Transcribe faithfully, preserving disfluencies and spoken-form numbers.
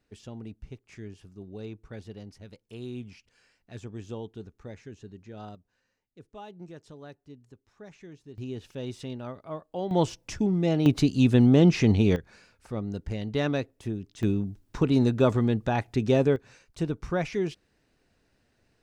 There's so many pictures of the way presidents have aged as a result of the pressures of the job. If Biden gets elected, the pressures that he is facing are, are almost too many to even mention here, from the pandemic to, to putting the government back together to the pressures